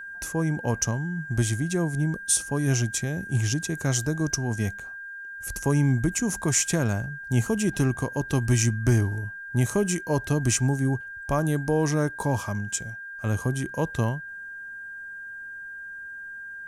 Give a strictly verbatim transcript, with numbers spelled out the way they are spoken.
Twoim oczom, byś widział w nim swoje życie i życie każdego człowieka. W Twoim byciu w Kościele nie chodzi tylko o to, byś był. Nie chodzi o to, byś mówił: Panie Boże, kocham Cię. Ale chodzi o to,